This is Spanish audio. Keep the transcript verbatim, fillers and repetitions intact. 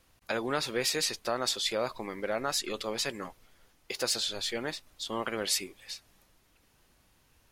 Algunas veces están asociadas con membranas y otras veces no; estas asociaciones son reversibles.